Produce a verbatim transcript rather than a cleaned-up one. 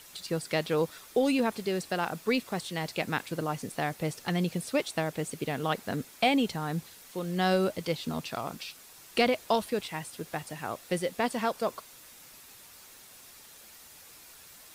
to your schedule. All you have to do is fill out a brief questionnaire to get matched with a licensed therapist, and then you can switch therapists if you don't like them anytime for no additional charge. Get it off your chest with BetterHelp. Visit betterhelp dot com.